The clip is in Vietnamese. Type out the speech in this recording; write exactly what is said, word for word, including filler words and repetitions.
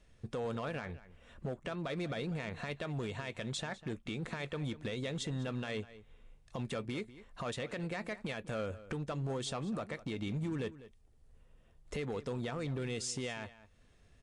Tô nói rằng một trăm bảy mươi bảy nghìn hai trăm mười hai cảnh sát được triển khai trong dịp lễ Giáng sinh năm nay. Ông cho biết họ sẽ canh gác các nhà thờ, trung tâm mua sắm và các địa điểm du lịch. Theo Bộ Tôn giáo Indonesia,